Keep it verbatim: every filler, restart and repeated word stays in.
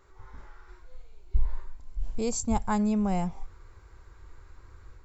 песня аниме